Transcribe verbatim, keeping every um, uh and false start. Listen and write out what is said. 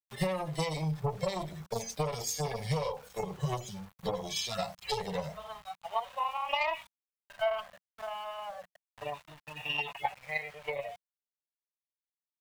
Hand game proposal instead of sending help for the person that was shot. Check it out. What's going on there? Uh, uh,